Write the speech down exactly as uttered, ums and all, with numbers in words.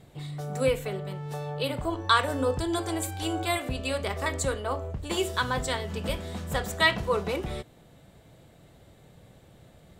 ধুয়ে ফেলবেন। এরকম আরো নতুন নতুন স্কিন কেয়ার ভিডিও দেখার জন্য প্লিজ আমার চ্যানেলটিকে সাবস্ক্রাইব করবেন।